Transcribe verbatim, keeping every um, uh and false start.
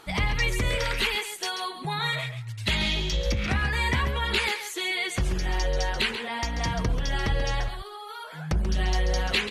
Every single kiss, the one thing rolling off my lips is ooh la la, ooh la la, ooh la la, ooh la la, ooh